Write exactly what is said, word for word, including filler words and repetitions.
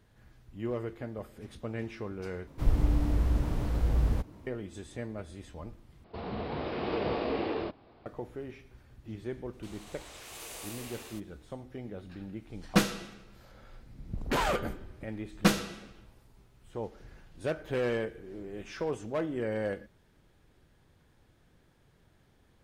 You have a kind of exponential uh, scale is the same as this one. Macrophage is able to detect immediately that something has been leaking out and is clean. So that uh, shows why uh,